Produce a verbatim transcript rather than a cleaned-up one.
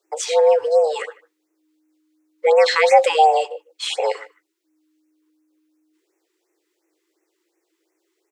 其实没有意义啊，人家还是得许愿。